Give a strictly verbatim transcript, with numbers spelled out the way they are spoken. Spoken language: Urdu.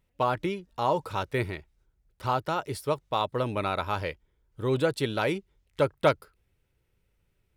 پاٹی آؤ کھاتے ہیں، تھاتا اس وقت پاپڑم بنا رہا ہے، روجا چلائی، ٹک ٹک!